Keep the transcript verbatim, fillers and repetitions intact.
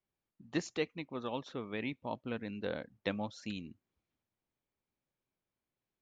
This technique was also very popular in the demo scene.